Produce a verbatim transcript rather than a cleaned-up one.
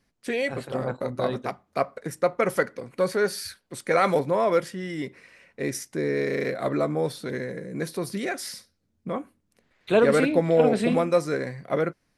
Sí, pues hacer está, una está, está, juntadita. está- está- está perfecto. Entonces, pues quedamos, ¿no? A ver si este, hablamos eh, en estos días, ¿no? Y Claro a que ver sí, claro que cómo, cómo sí. andas de, a ver